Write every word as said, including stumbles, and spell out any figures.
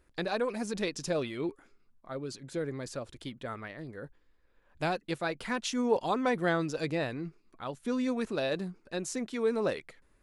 And I don't hesitate to tell you, I was exerting myself to keep down my anger, that if I catch you on my grounds again, I'll fill you with lead and sink you in the lake.